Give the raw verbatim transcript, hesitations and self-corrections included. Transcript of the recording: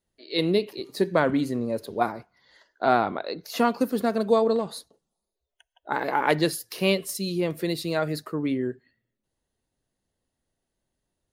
and Nick took my reasoning as to why. Um, Sean Clifford's not going to go out with a loss. I, I just can't see him finishing out his career